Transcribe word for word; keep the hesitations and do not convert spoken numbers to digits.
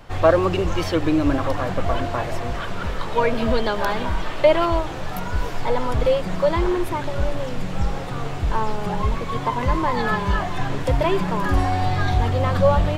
Para maging deserving naman ako kahit pa paano para sa'yo. Corny mo naman. Pero, alam mo Drake, wala naman sa akin yun eh. Uh, nakikita ko naman na nagtatry ka, na ginagawa mo